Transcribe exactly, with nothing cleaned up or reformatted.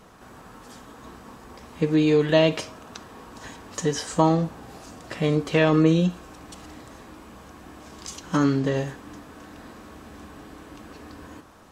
If you like this phone, can tell me, and uh,